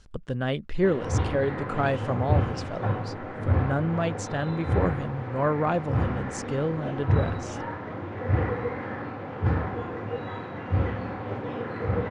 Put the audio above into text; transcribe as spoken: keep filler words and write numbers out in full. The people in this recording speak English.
But the knight peerless carried the cry from all his fellows, for none might stand before him, nor rival him in skill and address.